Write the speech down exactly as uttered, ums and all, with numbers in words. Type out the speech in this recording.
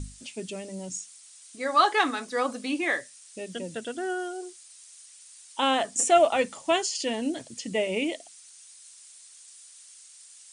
Thanks for joining us. You're welcome. I'm thrilled to be here. Good, good. Da, da, da, da. Uh, so our question today